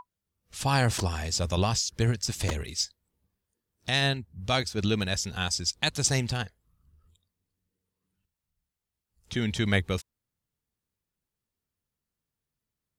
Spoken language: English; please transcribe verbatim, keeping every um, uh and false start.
Fireflies are the lost spirits of fairies. And bugs with luminescent asses at the same time. Two and two make both.